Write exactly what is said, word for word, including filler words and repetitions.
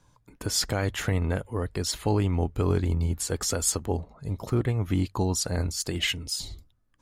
The SkyTrain network is fully mobility needs accessible, including vehicles and stations.